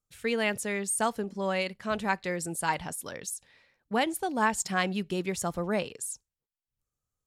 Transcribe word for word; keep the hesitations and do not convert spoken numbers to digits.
freelancers, self-employed, contractors, and side hustlers. When's the last time you gave yourself a raise?